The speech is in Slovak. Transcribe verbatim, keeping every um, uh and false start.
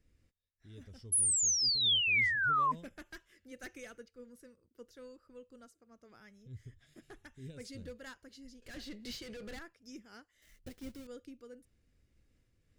Je to šokujúce. Úplne ma to vyšokovalo. Mě taky, já teď musím potřebuji chvilku na zpamatování. takže dobrá, takže říkáš, že když je dobrá kniha, tak je tu velký potenciál.